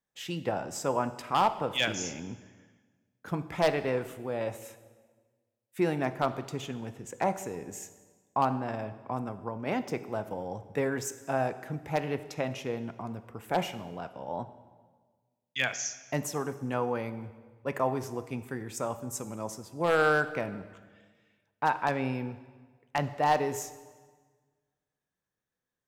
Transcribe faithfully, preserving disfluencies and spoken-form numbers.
she does. So on top of yes. being competitive with feeling that competition with his exes, on the on the romantic level, there's a competitive tension on the professional level. Yes. And sort of knowing, like always looking for yourself in someone else's work. And I, I mean, and that is